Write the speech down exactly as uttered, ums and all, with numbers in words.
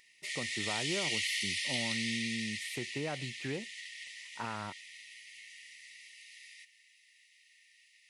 Quand tu vas ailleurs aussi, on s'était habitué à